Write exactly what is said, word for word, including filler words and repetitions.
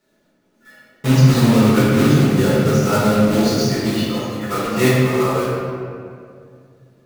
Insbesondere begrüßen wir, dass darin ein großes Gewicht auf die Qualität gearbeitet wird.